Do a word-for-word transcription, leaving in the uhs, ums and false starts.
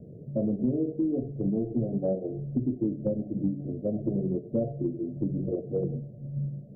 A majority of promotional models typically tend to be conventionally accepted in physical appearance.